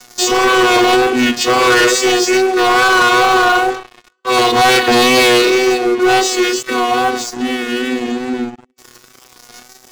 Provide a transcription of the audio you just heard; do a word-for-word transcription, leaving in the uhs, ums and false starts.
So rejoices in God, all my being blesses God's name.